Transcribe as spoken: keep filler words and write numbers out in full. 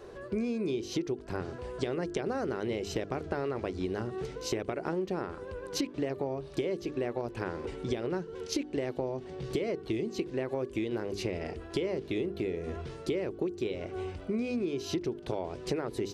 니니 시죽탕 양나 꺄나나네 셰바르탕 나바이나 셰바르 앙자 찍레고 게 찍레고 탕 양나 찍레고 게든 찍레고 균낭체 게든든 게고게 니니 시죽토 지나수